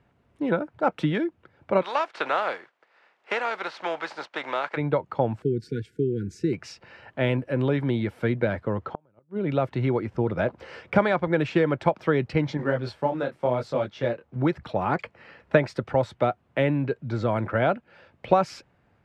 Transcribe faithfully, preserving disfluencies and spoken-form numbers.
You know, up to you. But I'd love to know. Head over to smallbusinessbigmarketing.com forward slash 416 and, and leave me your feedback or a comment. I'd really love to hear what you thought of that. Coming up, I'm going to share my top three attention grabbers from that fireside chat with Clark, thanks to Prosper and Design Crowd. Plus,